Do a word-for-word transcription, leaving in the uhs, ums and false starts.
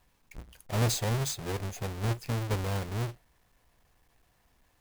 Alle Songs wurden von Matthew Bellamy,